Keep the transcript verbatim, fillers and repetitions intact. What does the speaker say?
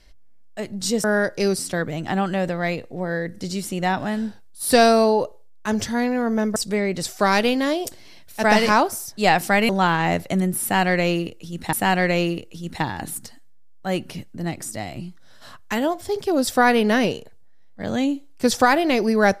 just it was disturbing. I don't know the right word. Did you see that one? So I'm trying to remember. It's very just Friday night Friday, at the house. Yeah, Friday live, and then Saturday he passed. Saturday he passed, like the next day. I don't think it was Friday night. Really? Because Friday night we were at